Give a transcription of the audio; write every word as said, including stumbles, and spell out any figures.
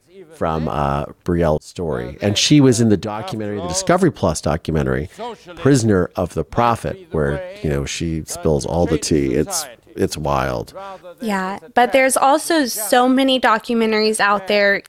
from uh, Brielle's story. And she was in the documentary, the Discovery Plus documentary, Prisoner of the Prophet, where, you know, she spills all the tea. It's it's wild. Yeah, but there's also so many documentaries out there.